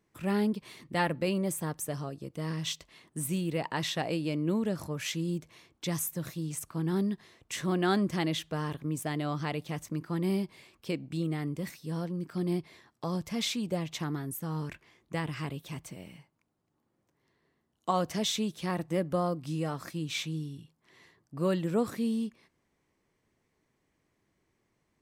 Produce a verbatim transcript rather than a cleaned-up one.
رنگ در بین سبزه‌های دشت زیر اشعه نور خورشید جست و خیز کنان چنان تنش برق میزنه و حرکت میکنه که بیننده خیال میکنه آتشی در چمنزار در حرکته. آتشی کرده با گیاخیشی، گلرخی